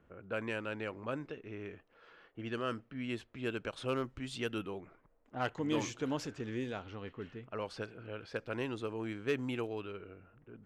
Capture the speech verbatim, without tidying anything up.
d'année en année augmente et évidemment plus, plus il y a de personnes, plus il y a de dons. À combien Donc, justement s'est élevé l'argent récolté? Alors cette, cette année nous avons eu vingt mille euros de, de,